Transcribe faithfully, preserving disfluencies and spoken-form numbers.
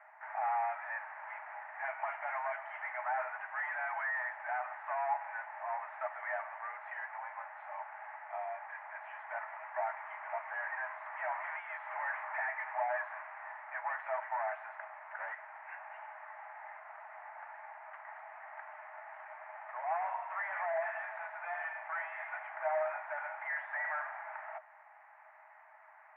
Uh, and we have much better luck keeping them out of the debris that way, out of the salt, and all the stuff that we have on the roads here in New England. So uh, it, it's just better for the product to keep it up there. And it's, you know, convenient storage package-wise, and it works out for our system. Great. So all three of our engines, this is engine three, it's a two thousand seven Pierce Saber.